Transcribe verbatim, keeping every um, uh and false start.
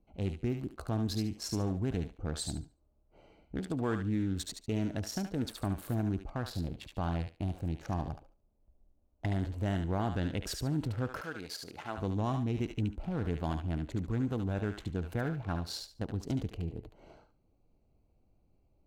a big, clumsy, slow-witted person. Here's the word used in a sentence from Framley Parsonage by Anthony Trollope. And then Robin explained to her courteously how the law made it imperative on him to bring the letter to the very house that was indicated.